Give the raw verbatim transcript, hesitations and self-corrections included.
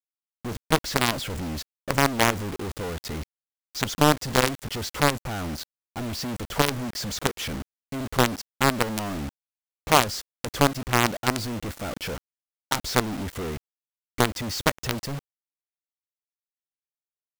with books and arts reviews of unrivaled authority. Subscribe today for just twelve pounds and receive a twelve-week subscription in print and online, plus a twenty pounds Amazon gift voucher, absolutely free. Go to Spectator